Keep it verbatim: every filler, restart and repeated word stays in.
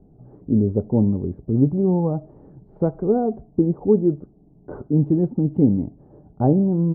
или законного и справедливого, Сократ переходит к интересной теме, а именно